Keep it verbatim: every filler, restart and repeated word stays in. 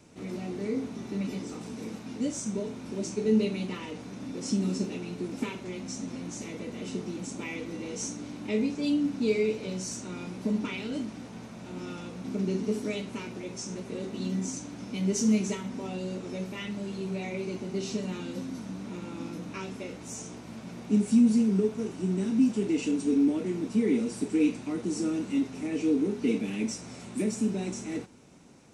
Remember to make it softer. This book was given by my dad because he knows that I'm into fabrics and then said that I should be inspired with this. Everything here is um, compiled um, from the different fabrics in the Philippines. And this is an example of a family wearing the traditional um, outfits. Infusing local Hinabi traditions with modern materials to create artisan and casual workday bags, Vesti bags add